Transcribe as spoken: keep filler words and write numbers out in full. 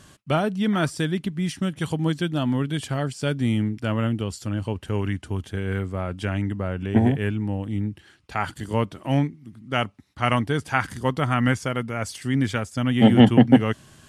بعد یه مسئله که پیش میاد که خب ما در موردش حرف زدیم، در مورد این داستانه خب تئوری توطئه و جنگ بر علیه علم و این تحقیقات، اون در پرانتز تحقیقات همه سر دستشویی نشستن و یه یوتیوب نگاه